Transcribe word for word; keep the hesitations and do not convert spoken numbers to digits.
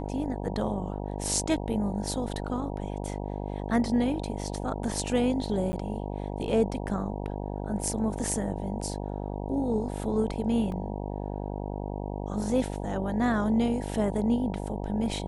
walked in at the door, stepping on the soft carpet, and noticed that the strange lady, the aide-de-camp, and some of the servants all followed him in, as if there were now no further need for permission.